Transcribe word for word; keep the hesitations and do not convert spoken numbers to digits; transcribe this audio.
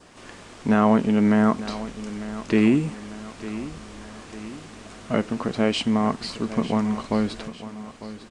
Now I want you to mount D, open quotation marks, three point one closed.